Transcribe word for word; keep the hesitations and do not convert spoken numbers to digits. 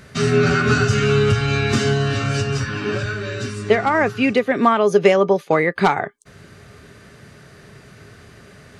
There are a few different models available for your car.